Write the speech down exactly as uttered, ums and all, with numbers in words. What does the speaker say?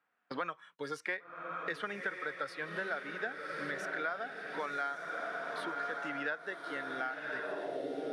Bueno, pues es que es una interpretación de la vida mezclada con la subjetividad de quien la... De